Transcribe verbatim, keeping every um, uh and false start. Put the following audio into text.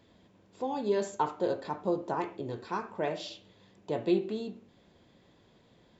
four years after a couple died in a car crash their baby